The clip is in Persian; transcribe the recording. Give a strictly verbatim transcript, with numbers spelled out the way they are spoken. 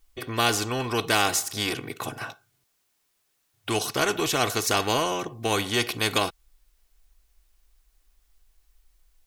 مظنون رو دستگیر میکنن. دختر دوچرخه سوار با یک نگاه